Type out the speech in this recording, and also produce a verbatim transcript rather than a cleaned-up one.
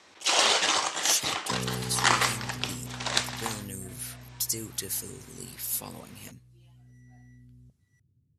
Villeneuve, dutifully following him.